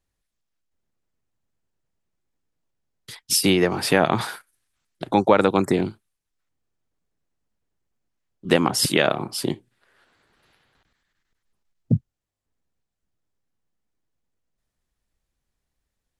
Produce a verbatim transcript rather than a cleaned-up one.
Sí, demasiado. Concuerdo contigo. Demasiado, sí.